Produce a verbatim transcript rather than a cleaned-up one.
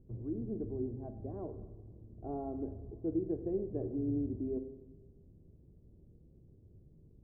reason to believe and have doubt. Um, so these are things that we need to be able